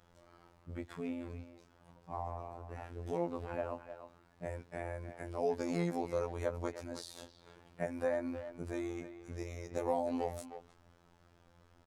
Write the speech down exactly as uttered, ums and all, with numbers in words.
between uh, the world of hell and, and, and all the evil that we have witnessed, and then the, the, the realm of